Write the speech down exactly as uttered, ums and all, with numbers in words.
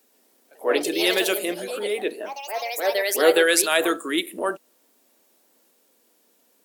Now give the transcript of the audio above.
according to the image of him who created him, where there is neither Greek nor